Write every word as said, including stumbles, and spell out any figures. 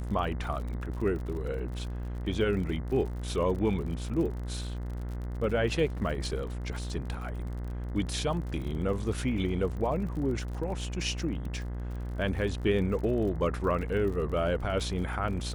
my tongue to quote the words, his only books are woman's looks. But I checked myself just in time, with something of the feeling of one who has crossed a street and has been all but run over by a passing hansom.